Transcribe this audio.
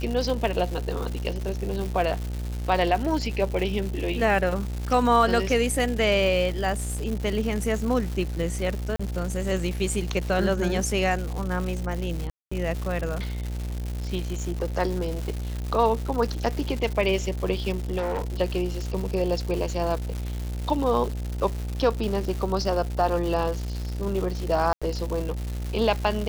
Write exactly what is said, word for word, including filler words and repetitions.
que no son para las matemáticas, otras que no son para, para la música, por ejemplo. Y claro, como entonces, lo que dicen de las inteligencias múltiples, ¿cierto? Entonces es difícil que todos uh-huh. los niños sigan una misma línea. Sí, de acuerdo. Sí, sí, sí, totalmente. Como, como, ¿a ti qué te parece, por ejemplo, ya que dices como que de la escuela se adapte? ¿Cómo, o, ¿Qué opinas de cómo se adaptaron las universidades o bueno, en la pandemia